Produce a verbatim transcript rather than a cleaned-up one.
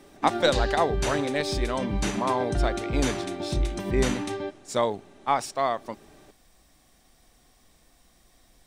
I felt like I was bringing that shit on me with my own type of energy and shit, you feel me? So I started from